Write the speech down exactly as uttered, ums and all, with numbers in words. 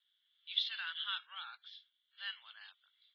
You sit on hot rocks, then what happens?